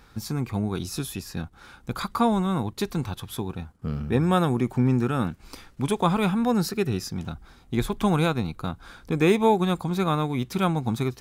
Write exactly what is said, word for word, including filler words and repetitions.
쓰는 경우가 있을 수 있어요. 근데 카카오는 어쨌든 다 접속을 해요. 음. 웬만한 우리 국민들은 무조건 하루에 한 번은 쓰게 돼 있습니다. 이게 소통을 해야 되니까. 근데 네이버 그냥 검색 안 하고 이틀에 한 번 검색해도